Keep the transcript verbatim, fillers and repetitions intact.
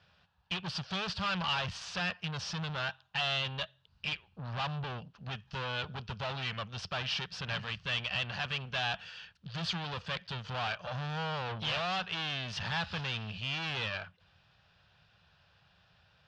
it was the first time I sat in a cinema and it rumbled with the with the volume of the spaceships and everything, and having that visceral effect of like, oh, yeah. what is happening here?